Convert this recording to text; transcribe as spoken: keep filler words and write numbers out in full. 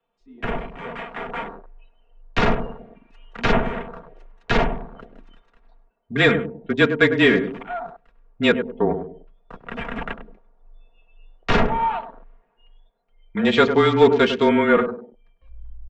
See you. Блин, тут где-то Т девять. Нету. Мне сейчас повезло, кстати, что он умер